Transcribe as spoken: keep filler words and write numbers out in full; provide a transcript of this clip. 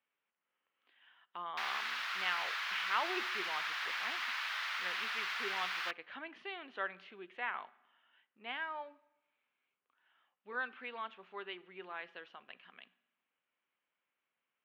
Um, now, how we pre-launch is different. You know, it used to be pre-launch was like a coming soon, starting two weeks out. Now, we're in pre-launch before they realize there's something coming.